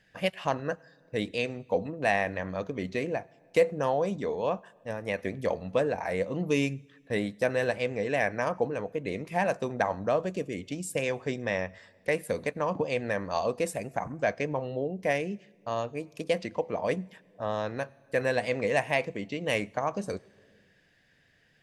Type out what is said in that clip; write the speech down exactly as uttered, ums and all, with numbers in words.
Headhunt á, thì em cũng là nằm ở cái vị trí là kết nối giữa, ờ, nhà tuyển dụng với lại ứng viên, thì cho nên là em nghĩ là nó cũng là một cái điểm khá là tương đồng đối với cái vị trí sale khi mà cái sự kết nối của em nằm ở cái sản phẩm và cái mong muốn cái, ờ, cái cái giá trị cốt lõi. Ờ, nó cho nên là em nghĩ là hai cái vị trí này có cái sự